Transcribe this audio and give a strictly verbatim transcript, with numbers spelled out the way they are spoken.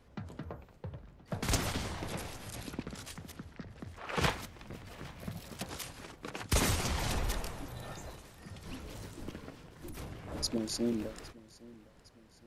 It's my same, that's my same.